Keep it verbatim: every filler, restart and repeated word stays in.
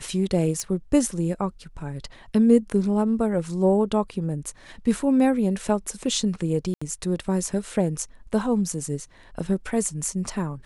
A few days were busily occupied amid the lumber of law documents before Marian felt sufficiently at ease to advise her friends, the Holmeses, of her presence in town